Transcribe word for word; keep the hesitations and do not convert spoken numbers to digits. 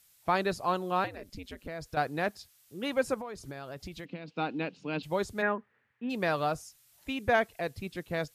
Find us online at teacher cast dot net. Leave us a voicemail at teacher cast dot net slash voicemail. Email us feedback at teacher cast